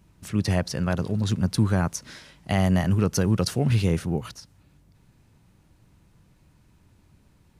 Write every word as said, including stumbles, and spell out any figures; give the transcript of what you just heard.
invloed hebt en waar dat onderzoek naartoe gaat en, en hoe, dat, hoe dat vormgegeven wordt.